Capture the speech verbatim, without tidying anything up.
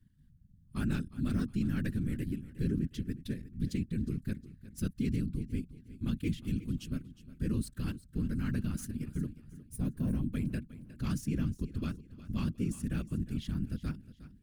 ஆனால் மராத்தி நாடக மேடையில் பெருவெற்றி பெற்ற விஜய் டெண்டுல்கர், சத்யதேவ் துபே, மகேஷ் எல் குஞ்ச்வர், பெரோஸ் கான் போன்ற நாடக ஆசிரியர்களும், சாக்காராம் பைண்டர், காசிராம் குத்வால், வாதே சிராபந்தி சாந்ததா,